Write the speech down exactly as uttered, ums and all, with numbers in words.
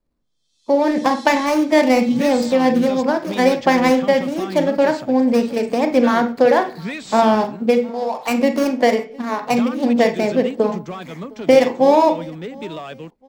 Phone अब पढ़ाई कर रहे थे, उसके बाद ये होगा कि अरे पढ़ाई कर ली है, चलो थोड़ा फ़ोन देख लेते हैं, दिमाग थोड़ा अ, देख वो एंटरटेन करे हाँ, एंटरटेन करते हैं खुद को। फिर वो